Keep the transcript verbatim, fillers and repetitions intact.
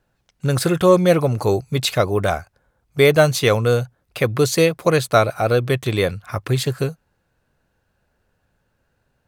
नोंसोरथ' मेरगमखौ मिथिखागौदा, बे दानसेयावनो खेबबोसे फरेष्टार आरो बेटेलियन हाबफैसोखो?